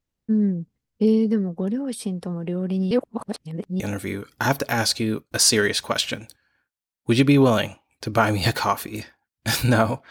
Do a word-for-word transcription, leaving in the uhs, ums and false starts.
うん。えー、でもご両親とも料理人。Interview, I have to ask you a serious question. Would you be willing to buy me a coffee? No,